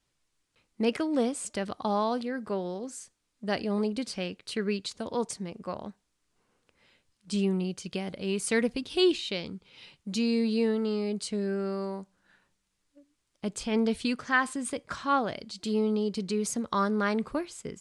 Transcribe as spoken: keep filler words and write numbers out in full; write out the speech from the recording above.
Make a list of all your goals that you'll need to take to reach the ultimate goal. Do you need to get a certification? Do you need to attend a few classes at college? Do you need to do some online courses?